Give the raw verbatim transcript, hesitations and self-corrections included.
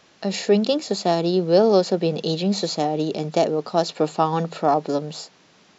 A shrinking society will also be an ageing society and that will cause profound problems